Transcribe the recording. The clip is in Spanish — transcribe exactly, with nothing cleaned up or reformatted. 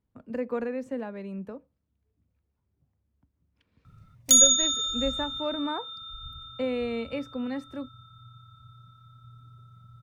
recorrer ese laberinto. Entonces, de esa forma, eh, es como una estructura